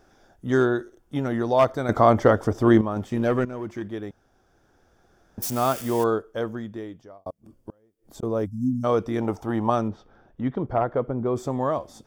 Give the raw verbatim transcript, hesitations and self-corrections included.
You're, you know, you're locked in a contract for three months. You never know what you're getting. It's not your everyday job, right? So like, you know, at the end of three months, you can pack up and go somewhere else.